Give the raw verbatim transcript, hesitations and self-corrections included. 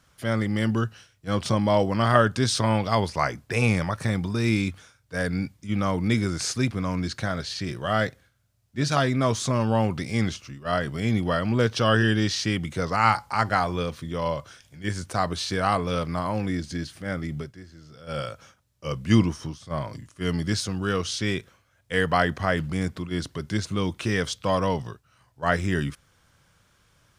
family member. You know what I'm talking about? When I heard this song, I was like, damn, I can't believe that, you know, niggas is sleeping on this kind of shit, right? This how you know something wrong with the industry, right? But anyway, I'm gonna let y'all hear this shit because I, I got love for y'all. And this is the type of shit I love. Not only is this family, but this is uh, a beautiful song. You feel me? This some real shit. Everybody probably been through this, but this Lil Kev start over right here. You